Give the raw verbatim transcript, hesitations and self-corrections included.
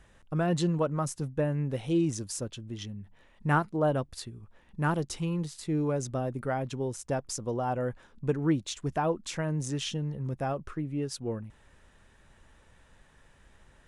Imagine what must have been the haze of such a vision, not led up to, not attained to as by the gradual steps of a ladder, but reached without transition and without previous warning.